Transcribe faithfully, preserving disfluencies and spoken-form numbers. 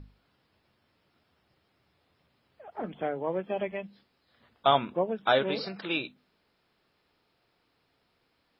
I'm sorry, what was that again? Um, what was I recently,